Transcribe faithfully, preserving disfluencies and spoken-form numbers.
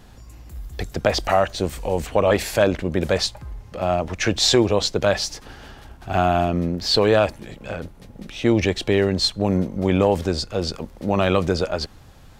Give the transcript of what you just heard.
pick the best parts of, of what I felt would be the best, uh, which would suit us the best. Um, so yeah, a huge experience. One we loved as, as one I loved as, as